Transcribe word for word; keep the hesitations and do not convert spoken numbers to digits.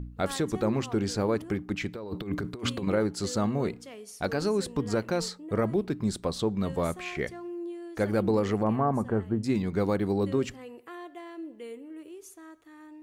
А все потому, что рисовать предпочитала только то, что нравится самой. Оказалось, под заказ работать не способна вообще. Когда была жива мама, каждый день уговаривала дочь